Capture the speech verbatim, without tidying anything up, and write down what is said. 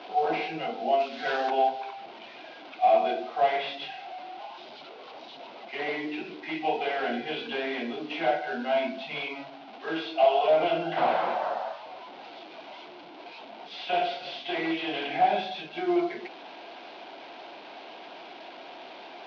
portion of one parable uh, that Christ gave to the people there in his day in Luke chapter nineteen, verse eleven, sets the stage, and it has to do with the